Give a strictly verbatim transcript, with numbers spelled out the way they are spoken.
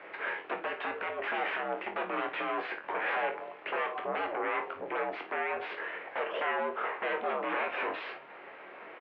Better nutrition capabilities could help plant more work, plant sports at home or in the office.